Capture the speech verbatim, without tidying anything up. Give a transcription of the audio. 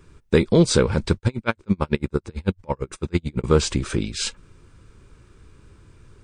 They also had to pay back the money that they had borrowed for their university fees.